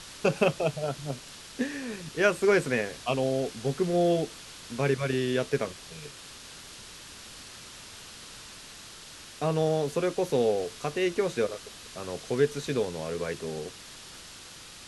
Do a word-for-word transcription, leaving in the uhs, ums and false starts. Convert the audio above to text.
いや、すごいですね。あの、僕もバリバリやってたんですね。あの、それこそ家庭教師ではなく、あの、個別指導のアルバイトを